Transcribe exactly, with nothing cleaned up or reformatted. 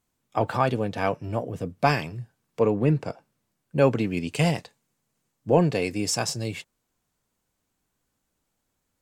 Al-Qaeda went out not with a bang, but a whimper. Nobody really cared. One day the assassination